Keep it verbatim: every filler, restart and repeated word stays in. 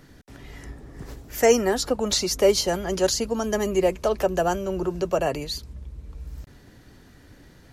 Feines que consisteixen a exercir comandament directe al capdavant d'un grup d'operaris.